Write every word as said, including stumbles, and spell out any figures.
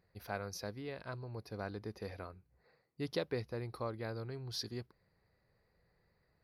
این فرانسویه اما متولد تهران. یکی از بهترین کارگردانای موسیقی